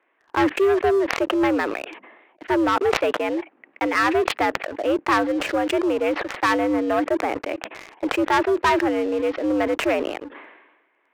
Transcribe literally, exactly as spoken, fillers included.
A few of them would stick in my memory. If I'm not mistaken, an average depth of eight thousand two hundred meters was found in the North Atlantic and two thousand five hundred meters in the Mediterranean.